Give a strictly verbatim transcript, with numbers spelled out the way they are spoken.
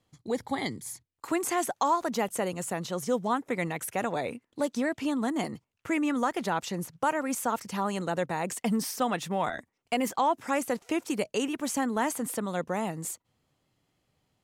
with Quince. Quince has all the jet-setting essentials you'll want for your next getaway, like European linen, premium luggage options, buttery soft Italian leather bags, and so much more. And is all priced at fifty to eighty percent less than similar brands.